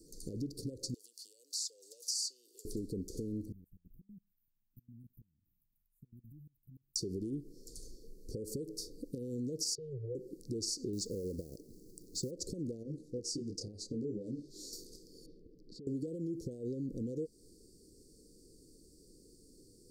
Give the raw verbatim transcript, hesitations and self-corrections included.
I did connect to the V P N, so let's see if we can ping activity. Perfect. And let's see what this is all about. So let's come down. Let's see the task number one. So we got a new problem. Another